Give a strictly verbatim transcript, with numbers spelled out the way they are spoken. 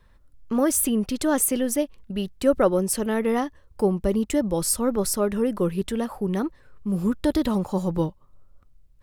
মই চিন্তিত আছিলো যে বিত্তীয় প্ৰবঞ্চনাৰ দ্বাৰা কোম্পানীটোৱে বছৰ বছৰ ধৰি গঢ়ি তোলা সুনাম মুহূৰ্ততে ধ্বংস হ'ব।